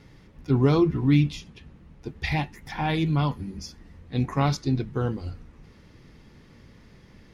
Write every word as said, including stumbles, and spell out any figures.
The road reached the Patkai Mountains and crossed into Burma.